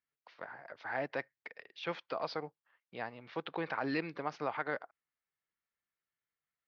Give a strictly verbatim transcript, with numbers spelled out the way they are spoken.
في ح في حياتك شُفت أثره؟ يعني المفروض تكون اتعلّمت مثلًا لو حاجة